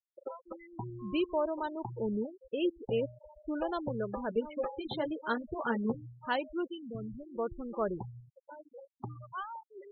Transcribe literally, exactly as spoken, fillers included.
দ্বিপরমাণুক অণু H F তুলনামূলকভাবে শক্তিশালী আন্তঃআণবিক হাইড্রোজেন বন্ধন গঠন করে।